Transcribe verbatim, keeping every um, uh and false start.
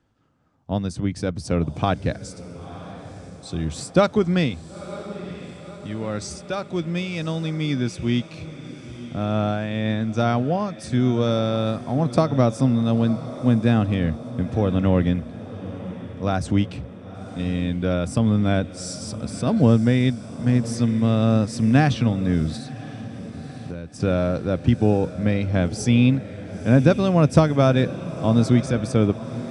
on this week's episode of the podcast. So you're stuck with me. You are stuck with me and only me this week. Uh, and I want to uh, I want to talk about something that went went down here in Portland, Oregon last week, and uh, something that somewhat made made some uh, some national news that uh, that people may have seen, and I definitely want to talk about it on this week's episode of the